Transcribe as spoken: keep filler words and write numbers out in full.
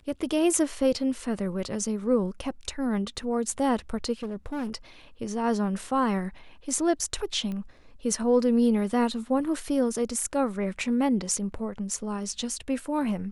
Yet the gaze of Phaeton Featherwit, as a rule, kept turned towards that particular point, his eyes on fire, his lips twitching, his whole demeanor that of one who feels a discovery of tremendous importance lies just before him.